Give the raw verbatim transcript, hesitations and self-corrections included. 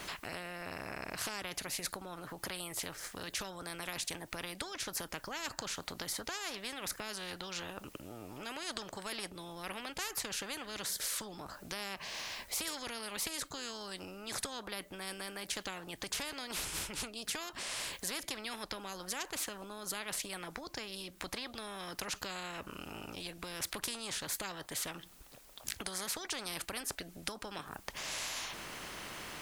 е- харять російськомовних українців, чого вони нарешті не перейдуть, що це так легко, що туди-сюди, і він розказує дуже, на мою думку, валідну аргументацію, що він вирос в Сумах, де всі говорили російською, ніхто, блядь, не, не, не читав ні Тичину, ні, нічого. Звідки в нього то мало взятися, воно зараз є набуте, і потрібно трошки, якби, спокійніше ставитися до засудження і, в принципі, допомагати.